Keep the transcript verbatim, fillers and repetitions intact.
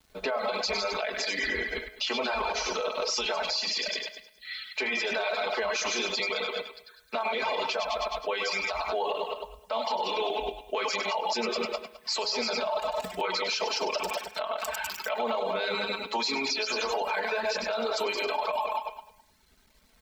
第二个东西呢，来自于提摩太后书的四章七节，这一节大家非常熟悉的经文。那美好的仗我已经打过了，当跑的路我已经跑尽了，所信的道我已经守住了啊。然后呢，我们读经结束之后，还是再简单的做一个祷告。